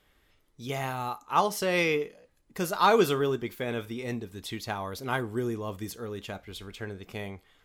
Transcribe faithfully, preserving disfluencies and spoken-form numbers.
Yeah, I'll say, because I was a really big fan of the end of the Two Towers, and I really love these early chapters of Return of the King.